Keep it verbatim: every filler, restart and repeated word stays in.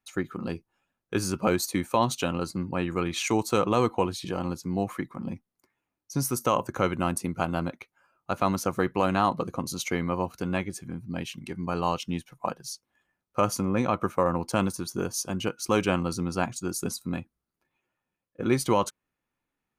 frequently. This is opposed to fast journalism, where you release shorter, lower quality journalism more frequently. Since the start of the COVID nineteen pandemic, I found myself very blown out by the constant stream of often negative information given by large news providers. Personally, I prefer an alternative to this, and slow journalism has acted as this for me. It leads to articles